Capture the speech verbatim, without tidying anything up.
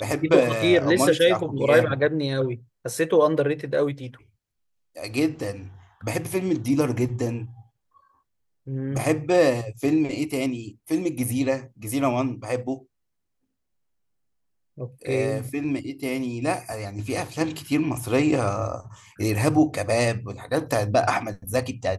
بحب تيتو خطير، آه، لسه مانستر شايفه من قريب، خوجان عجبني قوي، حسيته اندر ريتد قوي تيتو. جدا. بحب فيلم الديلر جدا. مم. بحب آه، فيلم ايه تاني، فيلم الجزيرة، جزيرة واحد بحبه. آه، اوكي. فيلم ايه تاني، لا يعني في افلام كتير مصرية، الارهاب والكباب والحاجات بتاعت بقى احمد زكي بتاعت